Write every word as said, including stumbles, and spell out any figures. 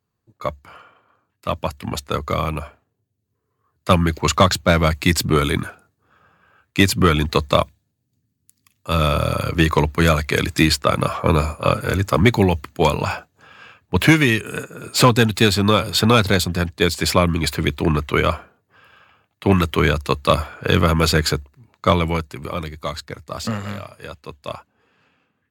Cup-tapahtumasta, joka on tammikuussa kaksi päivää Kitzbühelin, Kitzbühelin tota, viikonloppun jälkeen, eli tiistaina, aina, eli tammikuun loppupuolella. Mutta hyvin, se on tehnyt tietysti, se Night Race on tehnyt tietysti slammingista hyvin tunnettuja, tunnettuja, tota, ei vähemmän seksi, että Kalle voitti ainakin kaksi kertaa siellä, mm-hmm. ja, ja tota,